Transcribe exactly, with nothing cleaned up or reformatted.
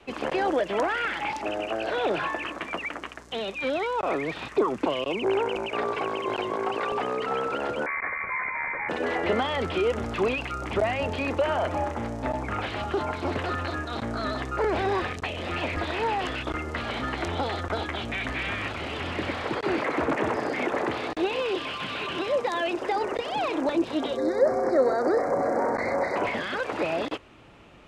It's filled with rocks. Oh, it is stupid. Come on, kid. Tweak, try and keep up. Hey, these aren't so bad once you get used to them. I'll say.